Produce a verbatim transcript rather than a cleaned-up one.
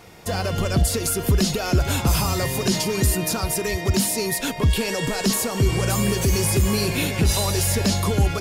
But I'm chasing for the dollar, I holler for the dream. Sometimes it ain't what it seems, but can't nobody tell me what I'm living isn't me. And honest to the core, but